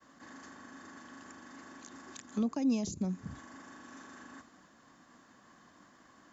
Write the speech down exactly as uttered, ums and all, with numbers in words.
Ну конечно